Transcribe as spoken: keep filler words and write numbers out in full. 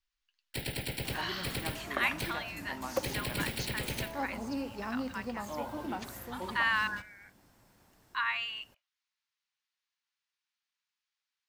I tell you that so much has surprised me about podcasting. Um, I